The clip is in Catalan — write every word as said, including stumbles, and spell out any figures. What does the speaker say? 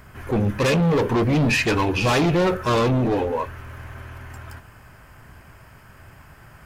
Comprèn la província del Zaire a Angola.